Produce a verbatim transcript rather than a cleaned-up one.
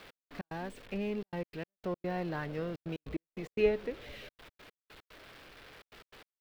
en la declaratoria del año dos mil diecisiete.